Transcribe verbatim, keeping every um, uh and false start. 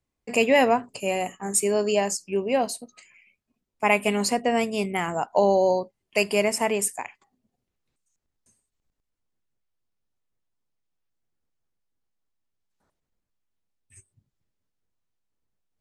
que llueva, que han sido días lluviosos, para que no se te dañe nada o te quieres arriesgar.